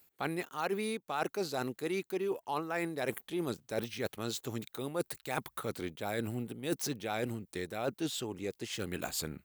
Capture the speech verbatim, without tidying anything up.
پنٛنہِ R V پارکٕچ زانٛکٲری کٔرِو آن لایِن ڈایریٚکٹرٛی منٛز درٕج یَتھ منٛز تُہنٛدۍ قۭمَت، کیمپ خٲطرٕ جایَن ہُنٛد میٖژ، جایَن ہُنٛد تعداد تہٕ سٔہوٗلِیَت شٲمِل آسن۔